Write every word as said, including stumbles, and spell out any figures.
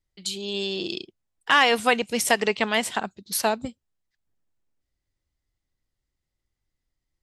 De, ah, eu vou ali pro Instagram que é mais rápido, sabe?